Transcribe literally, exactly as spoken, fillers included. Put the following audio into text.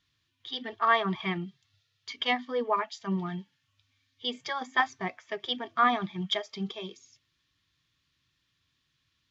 Keep an eye on him. To carefully watch someone. He's still a suspect, so keep an eye on him just in case.